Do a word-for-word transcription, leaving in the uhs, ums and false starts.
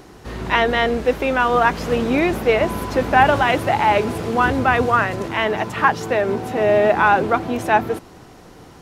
And then the female will actually use this to fertilize the eggs one by one and attach them to uh, rocky surface.